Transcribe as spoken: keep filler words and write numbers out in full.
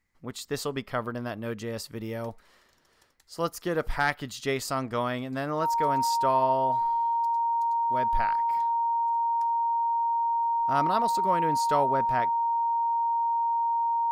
which this will be covered in that Node.js video. So let's get a package JSON going, and then let's go install Webpack. Um, and I'm also going to install Webpack